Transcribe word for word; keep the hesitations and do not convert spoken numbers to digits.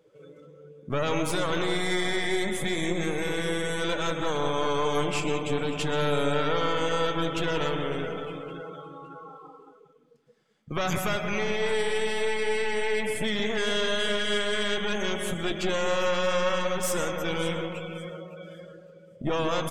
بأوزعني في الأذى شكرك بكرمك واحفظني فيها بحفظك سترك يا